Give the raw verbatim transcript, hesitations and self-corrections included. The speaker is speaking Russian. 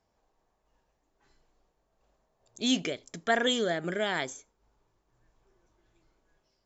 игорь тупорылая мразь